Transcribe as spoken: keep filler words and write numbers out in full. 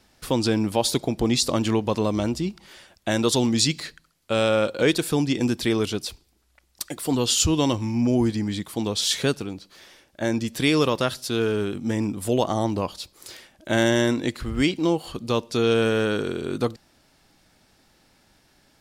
van zijn vaste componist Angelo Badalamenti. En dat is al muziek uh, uit de film die in de trailer zit. Ik vond dat zodanig mooi, die muziek. Ik vond dat schitterend. En die trailer had echt uh, mijn volle aandacht. En ik weet nog dat, uh, dat ik